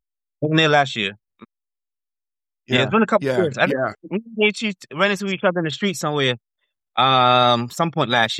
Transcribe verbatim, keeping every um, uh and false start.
Wasn't it last year? Yeah, yeah, it's been a couple yeah, of years. I think yeah. we ran into each other in the street somewhere, um, some point last year.